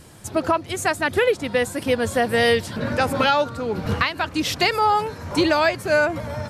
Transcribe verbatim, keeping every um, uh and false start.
Bekommt, ist das natürlich die beste Kirmes der Welt. Das Brauchtum. Einfach die Stimmung, die Leute,